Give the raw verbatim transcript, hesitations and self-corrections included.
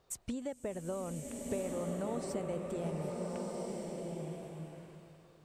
Pide perdón, pero no se detiene.